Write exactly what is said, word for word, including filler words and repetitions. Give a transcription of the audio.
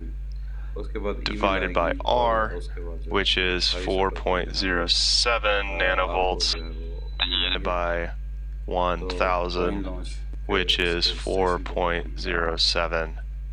divided by R, which is four point zero seven nanovolts, divided by one thousand, which is four point zero seven